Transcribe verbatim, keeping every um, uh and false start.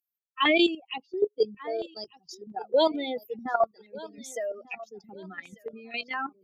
I actually think that, like, talking about wellness and health and everything is so actually top of mind for me right now.